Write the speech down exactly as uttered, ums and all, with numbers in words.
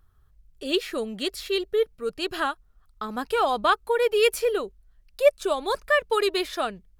এই সঙ্গীতশিল্পীর প্রতিভা আমাকে অবাক করে দিয়েছিল। কি চমৎকার পরিবেশন!